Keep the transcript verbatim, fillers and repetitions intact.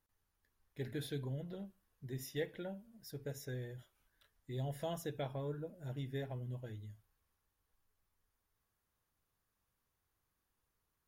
Quelques secondes, des siècles, se passèrent, et enfin ces paroles arrivèrent à mon oreille.